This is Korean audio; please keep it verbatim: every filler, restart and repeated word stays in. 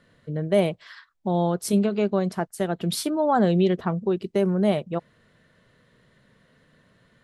있는데, 어, 진격의 거인 자체가 좀 심오한 의미를 담고 있기 때문에